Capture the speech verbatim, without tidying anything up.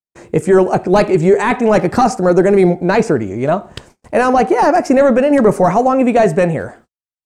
If you're like, if you're acting like a customer, they're going to be nicer to you, you know? And I'm like, yeah, I've actually never been in here before. How long have you guys been here?